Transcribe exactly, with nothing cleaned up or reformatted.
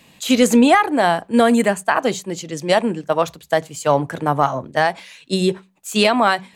чрезмерно, но недостаточно чрезмерно для того, чтобы стать веселым карнавалом, да, и тема